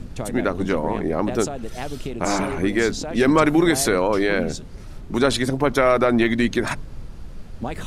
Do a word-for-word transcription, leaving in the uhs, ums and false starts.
습니다. 그죠? 예, 아무튼 아 이게 옛말이 모르겠어요. 예, 무자식이 상팔자다는 얘기도 있긴 하.